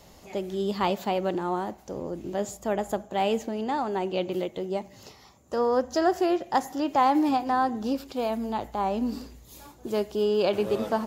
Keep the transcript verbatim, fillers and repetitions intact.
तगी hi fi बनावा तो बस थोड़ा सरप्राइज़ हुई ना उन गया डिलीट हो गया। तो चलो फिर असली टाइम है ना गिफ्ट है ना टाइम जो कि अड़ी दिन को